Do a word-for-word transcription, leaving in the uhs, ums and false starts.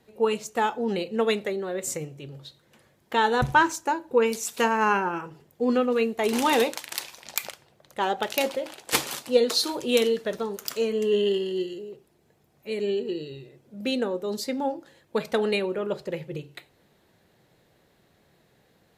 cuesta noventa y nueve céntimos. Cada pasta cuesta uno noventa y nueve cada paquete y el su y el perdón el, el vino Don Simón cuesta un euro los tres brick.